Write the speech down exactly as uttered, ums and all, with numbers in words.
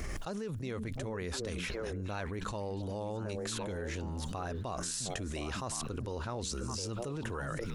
I lived near Victoria Station, and I recall long excursions by bus to the hospitable houses of the literary.